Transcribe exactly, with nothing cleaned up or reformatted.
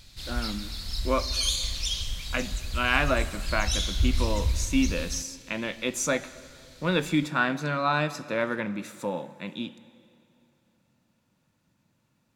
Um, well, I, I like the fact that the people see this, and it's like one of the few times in their lives that they're ever going to be full and eat